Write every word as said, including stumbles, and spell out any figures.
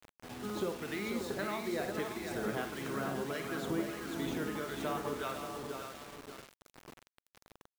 So for these and all the activities that are happening around the lake this week, be sure to go to Tahoe dot com.